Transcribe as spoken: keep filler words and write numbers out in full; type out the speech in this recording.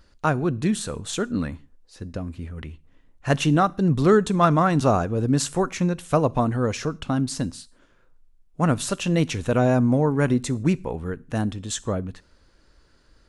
"I would do so, certainly," said Don Quixote, "had she not been blurred to my mind's eye by the misfortune that fell upon her a short time since, one of such a nature that I am more ready to weep over it than to describe it."